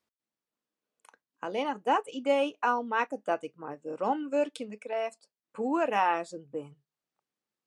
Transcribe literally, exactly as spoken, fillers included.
Allinnich dat idee al makket dat ik mei weromwurkjende krêft poer razend bin.